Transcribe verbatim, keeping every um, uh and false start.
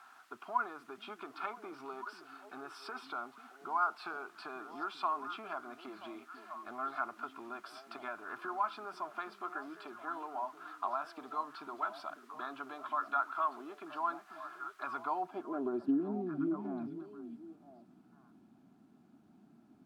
The point is that you can take these licks and this system, go out to, to your song that you have in the key of G and learn how to put the licks together. If you're watching this on Facebook or YouTube, here in a little while, I'll ask you to go over to the website, banjo ben clark dot com, where you can join as a Gold Pick member, as many of you have.